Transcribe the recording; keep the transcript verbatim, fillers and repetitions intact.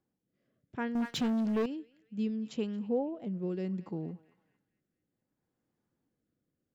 Pan Cheng Lui Lim Cheng Hoe and Roland Goh